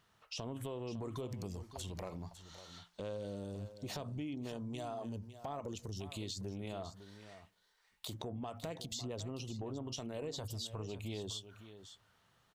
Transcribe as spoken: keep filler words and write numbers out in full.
στο ανώτατο εμπορικό επίπεδο αυτό το πράγμα. Ε, είχα μπει με, μια, με πάρα πολλές προσδοκίες στην ταινία και κομματάκι ψηλιασμένος ότι μπορεί να μου τους αναιρέσει αυτές τις προσδοκίες